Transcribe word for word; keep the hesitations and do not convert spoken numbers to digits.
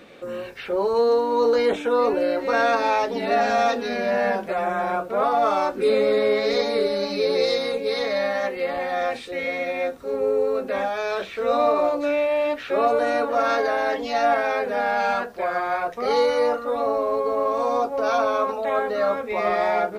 Шули, шули, баня, не побегеряши, куда шули, шули, баня, как ты ругу, там молю